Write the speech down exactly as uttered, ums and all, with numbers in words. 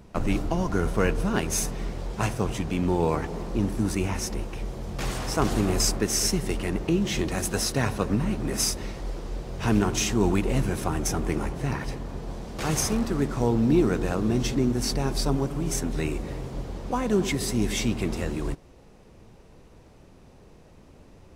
The augur for advice. I thought you'd be more enthusiastic. Something as specific and ancient as the Staff of Magnus. I'm not sure we'd ever find something like that. I seem to recall Mirabelle mentioning the staff somewhat recently. Why don't you see if she can tell you in